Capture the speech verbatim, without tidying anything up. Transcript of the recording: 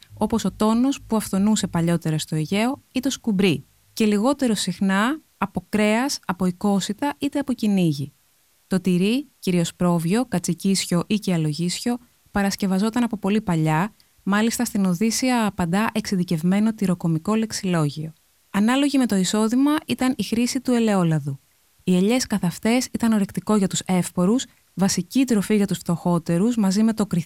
όπως ο τόνος που αυθονούσε παλιότερα στο Αιγαίο ή το σκουμπρί, και λιγότερο συχνά από κρέας, από οικόσιτα είτε από κυνήγι. Το τυρί, κυρίως πρόβιο, κατσικίσιο ή και αλογίσιο, παρασκευαζόταν από πολύ παλιά, μάλιστα στην Οδύσσεια απαντά εξειδικευμένο τυροκομικό λεξιλόγιο. Ανάλογη με το εισόδημα ήταν η χρήση του ελαιόλαδου. Οι ελιές καθ' αυτές ήταν ορεκτικό για τους εύπορους, βασική τροφή για τους φτωχότερους μαζί με το κρυθ